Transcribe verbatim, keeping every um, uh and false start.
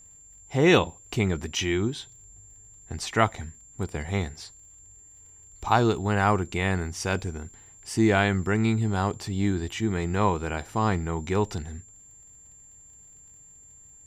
"Hail, King of the Jews!" and struck him with their hands. Pilate went out again and said to them, "See, I am bringing him out to you, that you may know that I find no guilt in him."